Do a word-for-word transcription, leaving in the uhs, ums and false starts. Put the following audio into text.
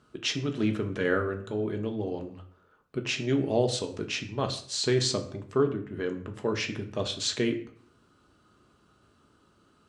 that she would leave him there and go in alone, but she knew also that she must say something further to him before she could thus escape.